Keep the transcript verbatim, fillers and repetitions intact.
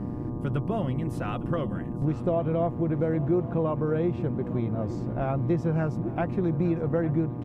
for the Boeing and Saab program. We started off with a very good collaboration between us, and this has actually been a very good